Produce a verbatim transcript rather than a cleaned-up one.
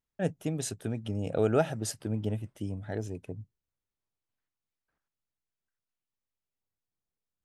التيم ب ستمية جنيه او الواحد ب ستمية جنيه في التيم، حاجه زي كده.